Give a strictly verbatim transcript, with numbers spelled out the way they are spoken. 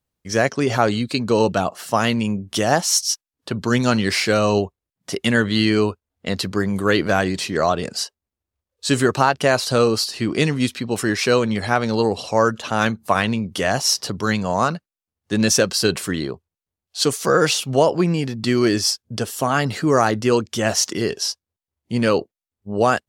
exactly how you can go about finding guests to bring on your show, to interview, and to bring great value to your audience. So if you're a podcast host who interviews people for your show and you're having a little hard time finding guests to bring on, then this episode's for you. So first, what we need to do is define who our ideal guest is. You know, what